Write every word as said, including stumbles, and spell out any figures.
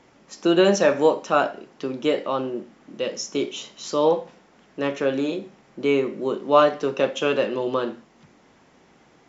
Students have worked hard to get on that stage, so naturally they would want to capture that moment.